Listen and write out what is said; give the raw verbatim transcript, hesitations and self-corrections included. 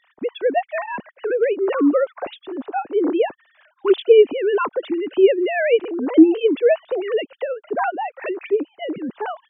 Miss Rebecca asked him a great number of questions about India, which gave him an opportunity of narrating many interesting anecdotes about that country and himself.